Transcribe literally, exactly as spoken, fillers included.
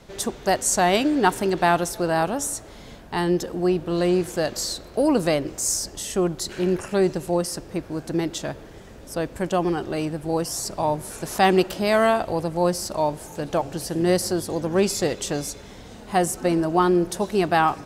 Took that saying, nothing about us without us, and we believe that all events should include the voice of people with dementia. So predominantly the voice of the family carer or the voice of the doctors and nurses or the researchers has been the one talking about